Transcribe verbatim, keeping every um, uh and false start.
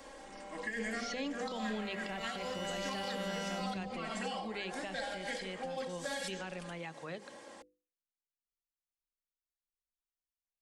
Zein komunikatzeko gaitasunak daukate gure ikastetxeetako bigarren mailakoek?